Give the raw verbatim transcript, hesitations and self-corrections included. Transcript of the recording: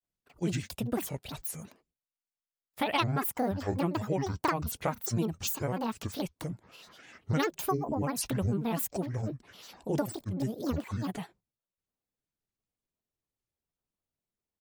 och gick till busshållplatsen. För Emmas skull hade hon behållit dagisplatsen inplacerad efter flytten. Men om två år skulle hon börja skolan och då fick hon bli Enskede.